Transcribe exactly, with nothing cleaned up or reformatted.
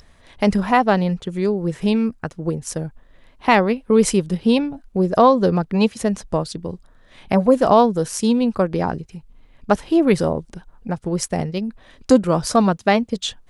and to have an interview with him at Windsor. Harry received him with all the magnificence possible, and with all the seeming cordiality, but he resolved, notwithstanding, to draw some advantage